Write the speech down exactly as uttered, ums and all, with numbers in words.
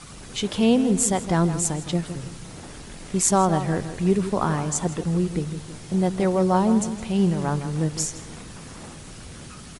She came and sat down beside Geoffrey. He saw that her beautiful eyes had been weeping, and that there were lines of pain around her lips.